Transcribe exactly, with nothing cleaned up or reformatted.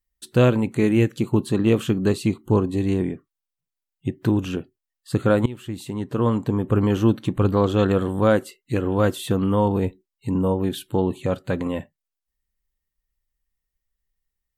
кустарника и редких уцелевших до сих пор деревьев. И тут же сохранившиеся нетронутыми промежутки продолжали рвать и рвать все новые и новые всполохи артогня.